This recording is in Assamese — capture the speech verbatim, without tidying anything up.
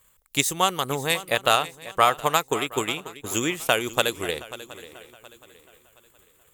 কিছুমান মানুহে এটা প্ৰাৰ্থনা কৰি কৰি জুইৰ চাৰিওফালে ঘূৰে।